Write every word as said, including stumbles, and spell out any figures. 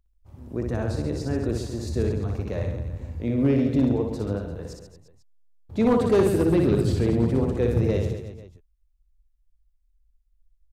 with dowsing. It's no good just doing it like a game. You really do want to learn this. Do you want to go for the middle of the stream, or do you want to go for the edge?